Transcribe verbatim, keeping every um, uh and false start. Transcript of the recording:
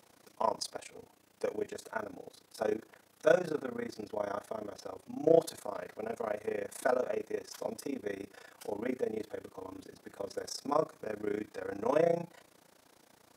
aren't special, that we're just animals. So those are the reasons why I find myself mortified whenever I hear fellow atheists on T V or read their newspaper columns. It's because they're smug, they're rude, they're annoying,